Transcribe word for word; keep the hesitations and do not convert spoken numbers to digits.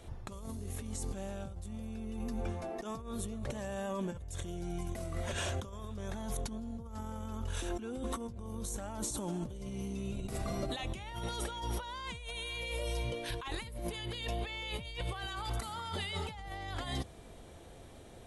Comme des fils perdus dans une terre meurtrie, comme un rêve tout noir, le Congo s'assombrit. La guerre nous envahit à l'est du pays, voilà encore une guerre.